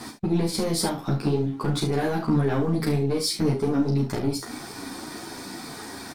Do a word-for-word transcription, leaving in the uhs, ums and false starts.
Iglesia de San Joaquín, considerada como la única iglesia de tema militarista.